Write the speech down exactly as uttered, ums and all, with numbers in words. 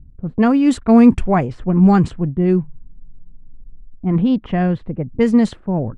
'Twas no use going twice when once would do, and he chose to get business forward.